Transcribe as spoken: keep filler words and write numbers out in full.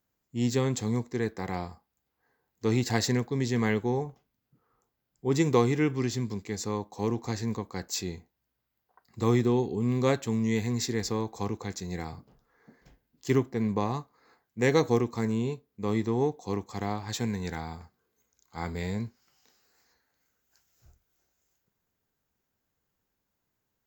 이전 정욕들에 따라 너희 자신을 꾸미지 말고 오직 너희를 부르신 분께서 거룩하신 것 같이 너희도 온갖 종류의 행실에서 거룩할지니라. 기록된 바 내가 거룩하니 너희도 거룩하라 하셨느니라. 아멘.